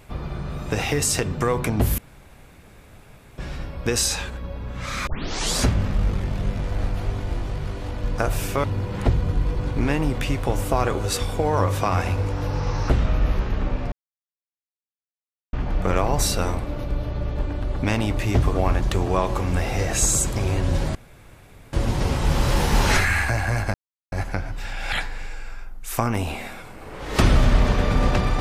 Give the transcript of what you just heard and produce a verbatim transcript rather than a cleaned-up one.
The hiss had broken. This... At first, many people thought it was horrifying. But also, many people wanted to welcome the hiss in. Funny.